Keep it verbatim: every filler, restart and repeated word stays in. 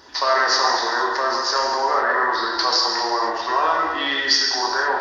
Това не е само за него, това е за цял България. Именно заради това съм много емоционален и се гордея